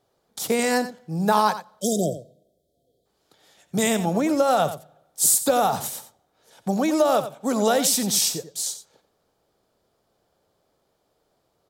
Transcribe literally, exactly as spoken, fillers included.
cannot enter. Man, when we love stuff, when we love relationships,